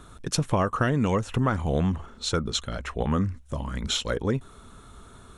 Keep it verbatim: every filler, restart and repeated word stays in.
"It's a far cry north to my home," said the Scotch woman, thawing slightly.